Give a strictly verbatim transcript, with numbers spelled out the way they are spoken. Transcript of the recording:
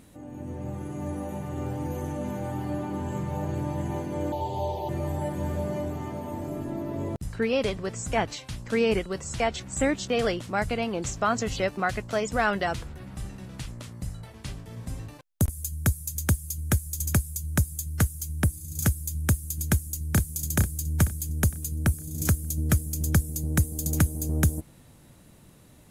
Created with Sketch. Created with Sketch. Search daily, marketing and sponsorship marketplace roundup.